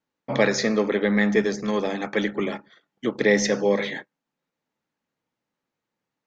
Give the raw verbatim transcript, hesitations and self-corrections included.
Apareciendo brevemente desnuda en la película "Lucrecia Borgia".